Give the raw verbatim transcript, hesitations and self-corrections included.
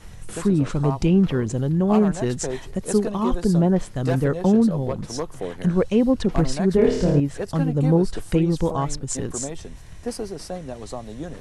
free from the dangers and annoyances that so often menace them in their own homes, and were able to pursue their studies under the most favorable auspices. This is the same that was on the unit.